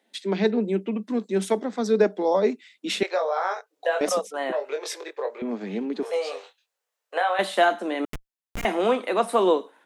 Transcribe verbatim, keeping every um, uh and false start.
sistema redondinho, tudo prontinho, só para fazer o deploy e chega lá, dá problema. problema em cima de problema, velho. É muito ruim. Não, é chato mesmo. É ruim, igual você falou,